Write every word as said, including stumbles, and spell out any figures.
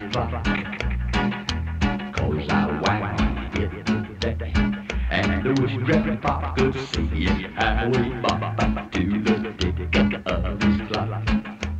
Cause I whacked it that day, and there was Grandpa could see it halfway back to the tick of his clock.